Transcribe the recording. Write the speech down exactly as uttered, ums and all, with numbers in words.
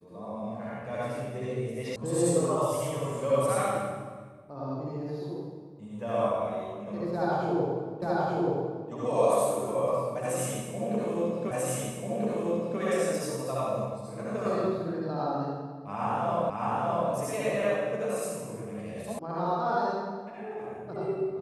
Vou dar uma cartaz de deixa o próximo no fogão, sabe? Ah, não conheço. Então, aí. O que você achou? O que você achou? Eu gosto, eu gosto. Mas assim, como que eu vou. Assim, como que eu vou. Que eu ia ser se eu gostar não? Experimentar, né? Ah, não, ah, não. Você quer um pedacinho, né? Mas lá, né?